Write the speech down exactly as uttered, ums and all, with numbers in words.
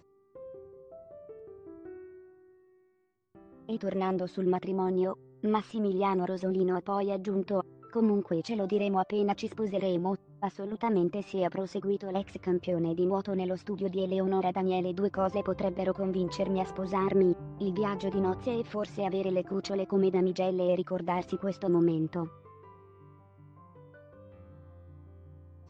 E tornando sul matrimonio, Massimiliano Rosolino ha poi aggiunto: comunque ce lo diremo appena ci sposeremo. Assolutamente sì, ha proseguito l'ex campione di nuoto nello studio di Eleonora Daniele. Due cose potrebbero convincermi a sposarmi: il viaggio di nozze e forse avere le cucciole come damigelle e ricordarsi questo momento.